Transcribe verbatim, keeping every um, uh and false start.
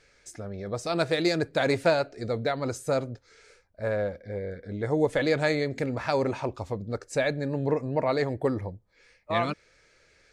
الإسلامية. بس أنا فعليا التعريفات إذا بدي أعمل السرد آآ آآ اللي هو فعليا هاي يمكن المحاور الحلقة، فبدك تساعدني إنه نمر, نمر عليهم كلهم. يعني آه.